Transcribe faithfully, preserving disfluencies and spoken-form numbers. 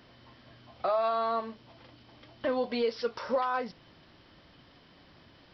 Um, it will be a surprise